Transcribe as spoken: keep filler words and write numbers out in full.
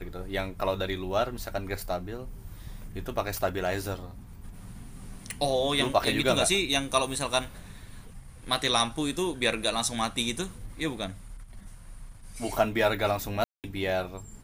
gitu. Yang kalau dari luar misalkan gas stabil itu pakai stabilizer. Oh, yang pakai juga nggak sih? Yang kalau misalkan mati lampu itu biar nggak langsung mati gitu? Iya bukan? Bukan biar nggak langsung mati, biar